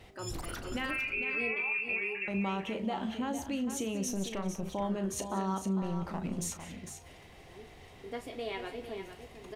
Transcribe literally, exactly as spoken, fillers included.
Now, now, a market that has been seeing some strong performance are meme coins.